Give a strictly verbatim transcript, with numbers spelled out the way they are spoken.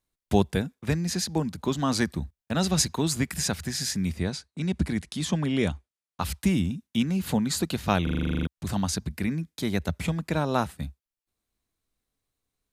Πότε δεν είσαι συμπονητικός μαζί του. Ένας βασικός δείκτης αυτής της συνήθειας είναι η επικριτική σου ομιλία. Αυτή είναι η φωνή στο κεφάλι που θα μας επικρίνει και για τα πιο μικρά λάθη.